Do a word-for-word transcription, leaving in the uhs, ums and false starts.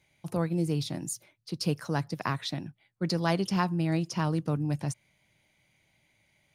health organizations to take collective action. We're delighted to have Mary Talley Bowden with us.